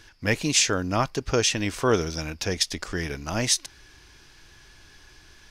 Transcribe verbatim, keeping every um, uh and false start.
making sure not to push any further than it takes to create a nice